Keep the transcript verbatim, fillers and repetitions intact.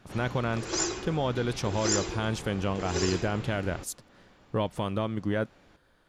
نکنند که معادل چهار یا پنج فنجان قهوه دم کرده است. راب فاندام میگوید